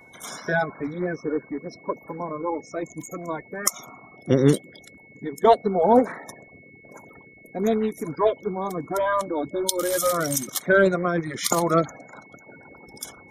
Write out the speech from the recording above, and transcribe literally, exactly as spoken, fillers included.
found for years that if you just put them on a little safety pin like that, mm-hmm. you've got them all, and then you can drop them on the ground or do whatever and carry them over your shoulder.